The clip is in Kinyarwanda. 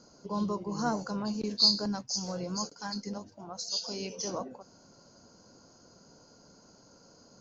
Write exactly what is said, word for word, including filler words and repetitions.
bagomba guhabwa amahirwe angana ku murimo kandi no ku masoko y'ibyo bakora